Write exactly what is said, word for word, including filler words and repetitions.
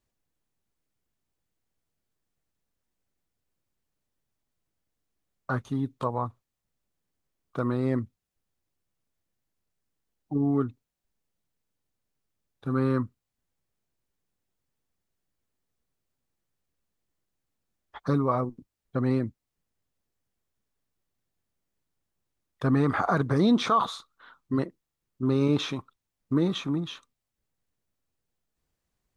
اكيد طبعا. تمام. قول. تمام. حلو قوي. تمام. تمام، أربعين شخص. م... ماشي. ماشي ماشي.